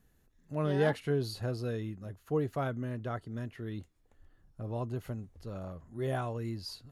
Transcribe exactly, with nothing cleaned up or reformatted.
one of yeah. the extras has a like forty-five minute documentary of all different uh, realities